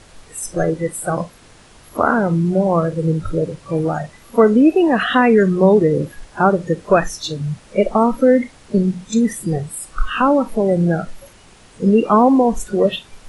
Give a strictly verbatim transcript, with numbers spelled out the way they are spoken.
displayed itself far more than in political life. For leaving a higher motive out of the question, it offered inducements powerful enough in the almost